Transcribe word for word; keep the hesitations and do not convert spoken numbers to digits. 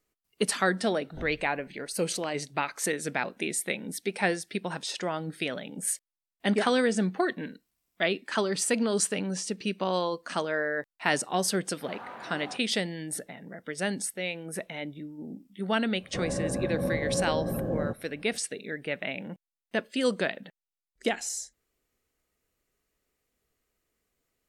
it's hard to like break out of your socialized boxes about these things because people have strong feelings. And yeah. color is important, right? Color signals things to people. Color has all sorts of like connotations and represents things. And you, you want to make choices either for yourself or for the gifts that you're giving that feel good. Yes.